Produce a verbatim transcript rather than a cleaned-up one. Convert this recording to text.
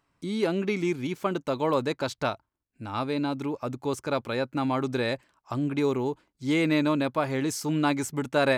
ಈ ಅಂಗ್ಡಿಲಿ ರೀಫಂಡ್ ತಗೊಳೋದೇ ಕಷ್ಟ. ನಾವೇನಾದ್ರೂ ಅದ್ಕೋಸ್ಕರ ಪ್ರಯತ್ನ ಮಾಡುದ್ರೆ ಅಂಗ್ಡಿಯೋರು ಏನೇನೋ ನೆಪ ಹೇಳಿ ಸುಮ್ನಾಗಿಸ್ಬಿಡ್ತಾರೆ.